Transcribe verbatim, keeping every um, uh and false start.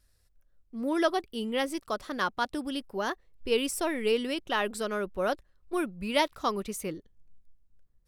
মোৰ লগত ইংৰাজীত কথা নাপাতো বুলি কোৱা পেৰিছৰ ৰে'লৱে' ক্লাৰ্কজনৰ ওপৰত মোৰ বিৰাট খং উঠিছিল।